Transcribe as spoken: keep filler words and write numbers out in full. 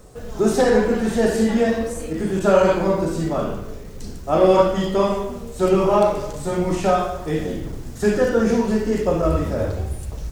Tu sais que tu sais si bien et que tu te racontes si mal. Alors Python se leva, se moucha et dit, c'était un jour d'été pendant l'hiver.